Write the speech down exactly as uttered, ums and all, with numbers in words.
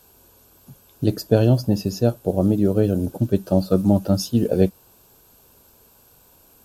L'expérience nécessaire pour améliorer une compétence augmente ainsi avec le temps.